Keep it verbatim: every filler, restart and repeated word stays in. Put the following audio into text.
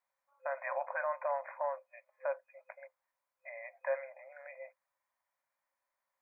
un des représentants en France du Tsapiky et d'Amily, musicien.